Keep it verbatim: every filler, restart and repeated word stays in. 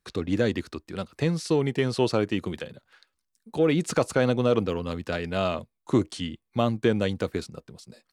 クトリダイレクトっていうなんか転送に転送されていくみたいな、これいつか使えなくなるんだろうなみたいな空気満点なインターフェースになってますね。